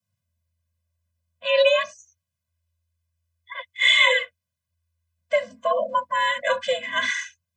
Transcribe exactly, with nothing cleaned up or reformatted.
เอเลียสเต็มโต๊ะมากๆโอเคค่ะ